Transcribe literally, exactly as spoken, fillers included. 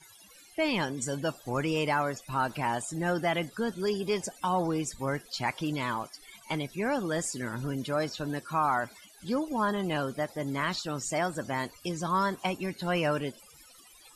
Fans of the forty-eight hours podcast know that a good lead is always worth checking out. And if you're a listener who enjoys from the car, you'll want to know that the national sales event is on at your Toyota.